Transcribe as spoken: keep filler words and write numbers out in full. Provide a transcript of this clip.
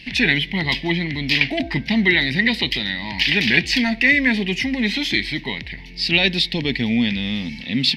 스위치 램십팔 갖고 오시는 분들은 꼭 급탄 불량이 생겼었잖아요. 이제 매치나 게임에서도 충분히 쓸 수 있을 것 같아요. 슬라이드 스톱의 경우에는 엠 십